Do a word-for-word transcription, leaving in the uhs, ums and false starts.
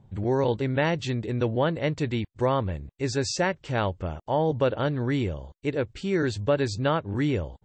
world imagined in the one entity, Brahman, is a satkalpa, all but unreal, it appears but is not real,